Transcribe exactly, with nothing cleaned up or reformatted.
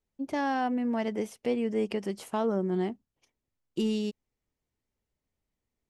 muita memória desse período aí que eu tô te falando, né?